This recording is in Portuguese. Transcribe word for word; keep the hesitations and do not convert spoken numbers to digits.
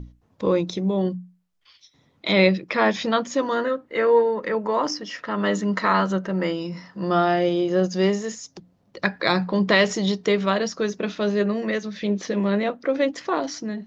Pô, e que bom. É, cara, final de semana eu, eu, eu gosto de ficar mais em casa também, mas às vezes a- acontece de ter várias coisas pra fazer num mesmo fim de semana e eu aproveito e faço, né?